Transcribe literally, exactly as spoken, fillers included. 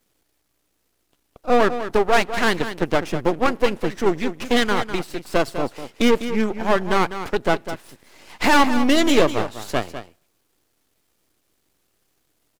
or the right kind of production. But one thing for sure, you cannot be successful if you are not productive. How many of us say,